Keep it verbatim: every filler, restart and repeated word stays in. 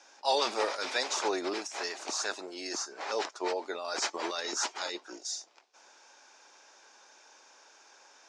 Oliver eventually lived there for seven years and helped to organise Malay's papers.